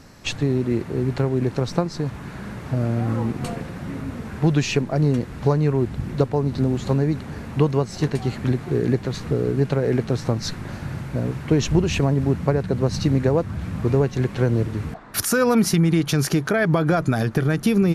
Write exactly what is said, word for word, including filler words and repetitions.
Четыре ветровые электростанции. В будущем они планируют дополнительно установить до двадцати таких ветроэлектростанций. То есть в будущем они будут порядка двадцати мегаватт выдавать электроэнергию. В целом Семиреченский край богат на альтернативные